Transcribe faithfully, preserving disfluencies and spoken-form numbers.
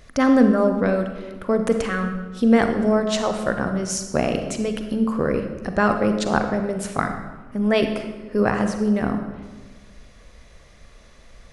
Down the mill road toward the town, he met Lord Chelford on his way to make inquiry about Rachel at Redmond's farm, and Lake, who, as we know,